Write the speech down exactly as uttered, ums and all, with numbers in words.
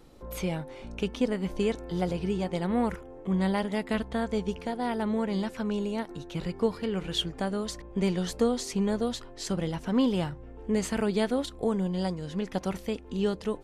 ¿Qué quiere decir la alegría del amor? Una larga carta dedicada al amor en la familia y que recoge los resultados de los dos sínodos sobre la familia, desarrollados uno en el año dos mil catorce y otro